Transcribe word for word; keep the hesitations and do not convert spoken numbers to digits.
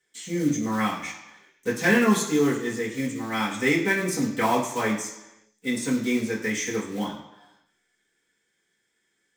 huge mirage. The ten and oh Steelers is a huge mirage. They've been in some dogfights in some games that they should have won.